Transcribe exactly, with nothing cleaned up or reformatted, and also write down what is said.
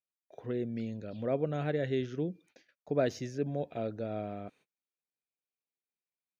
kureminga. Murabona hariya hejuru ko bashyizemo aga